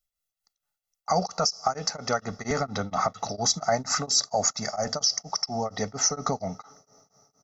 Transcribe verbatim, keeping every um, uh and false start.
Auch das Alter der Gebärenden hat großen Einfluss auf die Altersstruktur der Bevölkerung.